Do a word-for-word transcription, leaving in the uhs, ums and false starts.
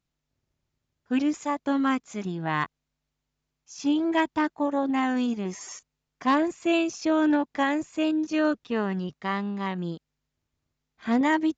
ふるさと祭りは、新型コロナウイルス感染症の感染状況に鑑み、花火